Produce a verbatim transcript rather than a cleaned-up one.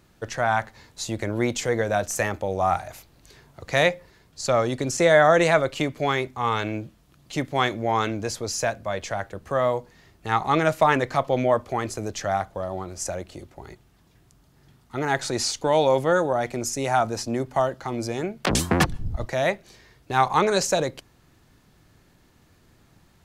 track so you can re-trigger that sample live. Okay? So you can see I already have a cue point on cue point one. This was set by Traktor Pro. Now I'm going to find a couple more points of the track where I want to set a cue point. I'm going to actually scroll over where I can see how this new part comes in. Okay? Now I'm going to set a